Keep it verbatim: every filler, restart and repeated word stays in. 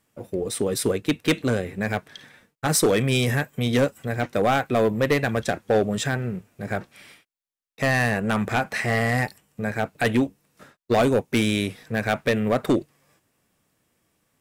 โอ้โหสวยสวยกิ๊บกิ๊บเลยนะครับพระสวยมีฮะมีเยอะนะครับแต่ว่าเราไม่ได้นำมาจัดโปรโมชั่นนะครับแค่นำพระแท้นะครับอายุร้อยกว่าปีนะครับเป็นวัตถุ